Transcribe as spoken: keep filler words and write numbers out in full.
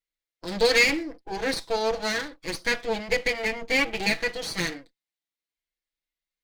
Ondoren, Urrezko Horda estatu independente bilakatu zen.